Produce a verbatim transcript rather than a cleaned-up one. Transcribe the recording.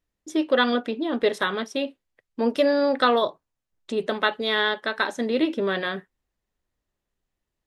Sih kurang lebihnya hampir sama sih. Mungkin kalau di tempatnya kakak sendiri gimana?